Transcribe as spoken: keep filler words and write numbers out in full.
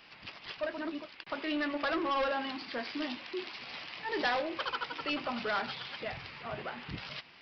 Pag, pag tinignan mo pa lang, mawawala na yung stress mo eh. Ano daw? Save kang brush. Yes. O, diba?